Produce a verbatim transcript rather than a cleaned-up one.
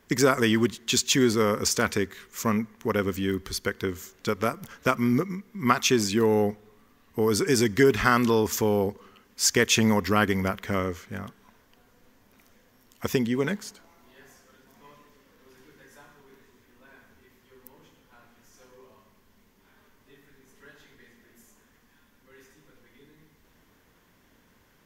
Exactly. You would just choose a, a static front, whatever view perspective that that, that m matches your, or is, is a good handle for sketching or dragging that curve. Yeah. I think you were next.